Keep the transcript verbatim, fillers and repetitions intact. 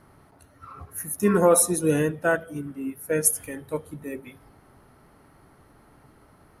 Fifteen horses were entered in the first Kentucky Derby.